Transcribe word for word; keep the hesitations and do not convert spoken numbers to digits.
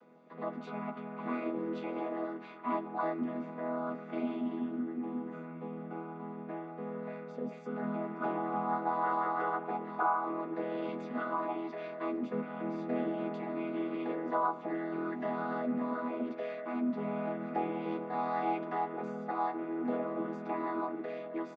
With Jack and Jill and wonderful things. So snuggle up and hold me tight and dream sweet dreams all through the night. And every night when the sun goes down, you'll